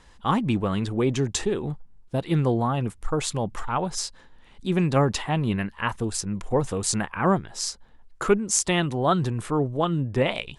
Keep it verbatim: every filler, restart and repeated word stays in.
I'd be willing to wager, too, that in the line of personal prowess, even D'Artagnan and Athos and Porthos and Aramis couldn't stand London for one day.